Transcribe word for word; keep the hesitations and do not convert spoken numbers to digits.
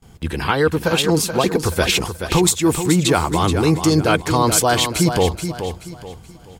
You can hire professionals like a professional. Post your free job on linkedin dot com slash people